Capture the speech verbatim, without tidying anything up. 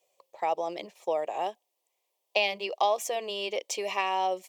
problem in Florida. And you also need to have